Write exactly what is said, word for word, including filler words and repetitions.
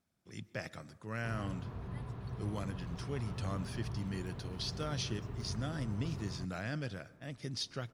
Back on the ground. The one hundred twenty times fifty metre tall Starship is nine metres in diameter and can struck